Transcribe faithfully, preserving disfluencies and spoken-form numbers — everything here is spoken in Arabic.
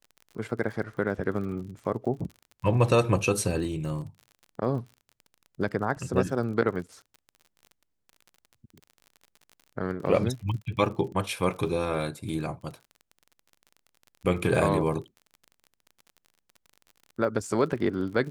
مش فاكر اخر فرقه، تقريبا فاركو. هما تلات ماتشات سهلين اه. اه، لكن عكس مثلا بيراميدز، فاهم لا بس قصدي؟ ماتش فاركو ماتش فاركو ده تقيل عامة. بنك الأهلي اه، برضه. لا بس بقول لك إيه، البنك